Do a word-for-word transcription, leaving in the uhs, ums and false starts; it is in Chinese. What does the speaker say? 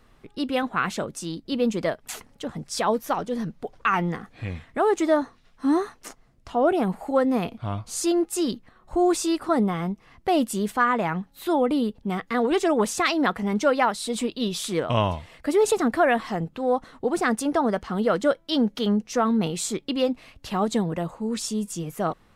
一边滑手机一边觉得就很焦躁，就是很不安呐、啊。然后又觉得啊，头有点昏哎、欸，啊、心悸、呼吸困难、背脊发凉、坐立难安，我就觉得我下一秒可能就要失去意识了。哦，可是因为现场客人很多，我不想惊动我的朋友，就硬盯装没事，一边调整我的呼吸节奏。